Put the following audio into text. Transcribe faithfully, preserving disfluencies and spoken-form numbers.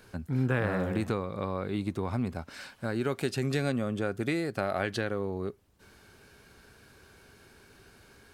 네. 리더이기도 합니다. 이렇게 쟁쟁한 연자들이 다 알자로